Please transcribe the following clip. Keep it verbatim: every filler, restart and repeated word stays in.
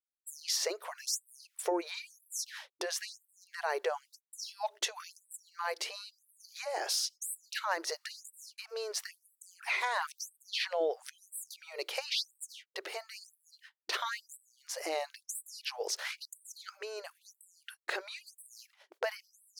Synchronous. For you? Does that mean that I don't talk to my team? Yes. Sometimes it does. It means that you have traditional communication depending on timelines and schedules. It doesn't mean communicate, but it means